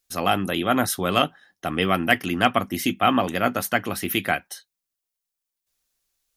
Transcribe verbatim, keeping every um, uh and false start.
Zelanda i Veneçuela també van declinar participar malgrat estar classificats.